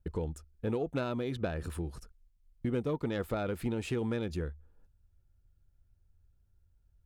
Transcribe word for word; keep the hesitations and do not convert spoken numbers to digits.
komt en de opname is bijgevoegd. U bent ook een ervaren financieel manager.